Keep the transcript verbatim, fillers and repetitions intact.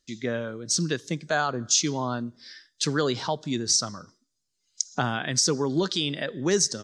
you go, and something to think about and chew on to really help you this summer. Uh, and so we're looking at wisdom